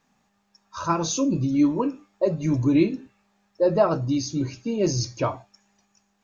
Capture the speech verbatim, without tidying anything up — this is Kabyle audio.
Xersum d yiwen ad d-yugrin ad aɣ-d-yesmekti azekka.